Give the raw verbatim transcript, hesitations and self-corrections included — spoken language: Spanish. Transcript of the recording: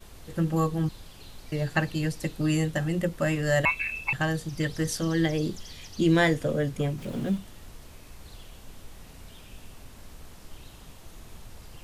Es un poco como dejar que ellos te cuiden, también te puede ayudar a dejar de sentirte sola y, y mal todo el tiempo, ¿no?